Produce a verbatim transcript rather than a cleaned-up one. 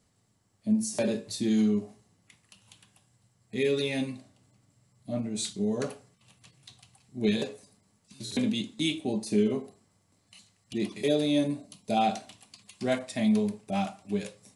and set it to alien underscore width is going to be equal to the alien dot rectangle dot width.